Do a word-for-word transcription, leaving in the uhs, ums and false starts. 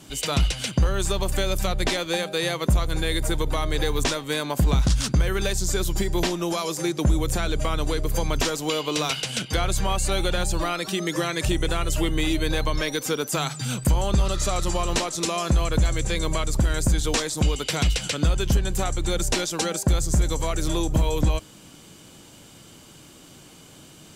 Birds of a feather flock together. If they ever talking negative about me, they was never in my fly. Made relationships with people who knew I was lethal. We were tightly bound way before my dress will ever lie. Got a small circle that's around and keep me grounded, keep it honest with me, even if I make it to the top. Phone on the charger while I'm watching Law and Order. Got me thinking about this current situation with the cops. Another trending topic of discussion, real discussion. Sick of all these loopholes, Lord.